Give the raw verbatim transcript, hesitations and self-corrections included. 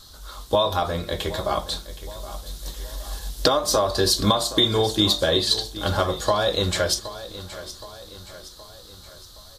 while having a kickabout. Dance artists must be Northeast based and have a prior interest